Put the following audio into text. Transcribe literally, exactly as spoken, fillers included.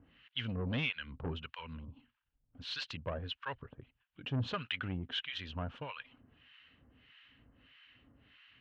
Even Romain imposed upon me, assisted by his property, which in some degree excuses my folly.